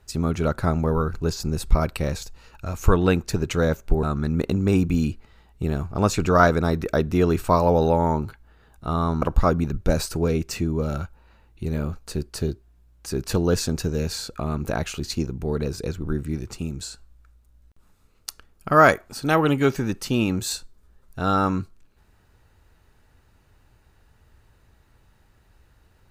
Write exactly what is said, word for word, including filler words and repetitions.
fantasy mojo dot com, where we're listing this podcast, uh, for a link to the draft board. Um, and, and maybe, you know, unless you're driving, I'd ideally follow along. Um, it'll probably be the best way to, uh, you know, to to to, to listen to this, um, to actually see the board as as we review the teams. All right, so now we're going to go through the teams. Um,